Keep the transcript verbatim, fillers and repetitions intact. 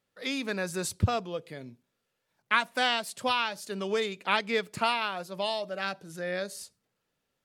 even as this publican. I fast twice in the week. I give tithes of all that I possess.